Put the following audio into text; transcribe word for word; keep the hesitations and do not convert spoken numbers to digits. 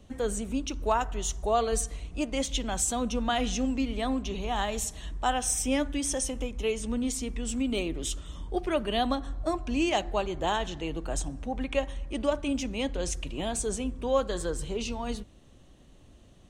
e vinte e quatro escolas e destinação de mais de um bilhão de reais para cento e sessenta e três municípios mineiros. O programa amplia a qualidade da educação pública e do atendimento às crianças em todas as regiões